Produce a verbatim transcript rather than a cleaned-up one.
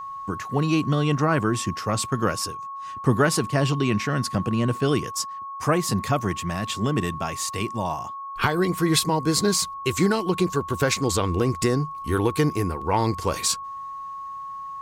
For twenty-eight million drivers who trust Progressive. Progressive Casualty Insurance Company and Affiliates. Price and coverage match limited by state law. Hiring for your small business? If you're not looking for professionals on LinkedIn, you're looking in the wrong place.